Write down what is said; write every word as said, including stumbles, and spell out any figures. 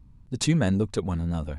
The two men looked at one another.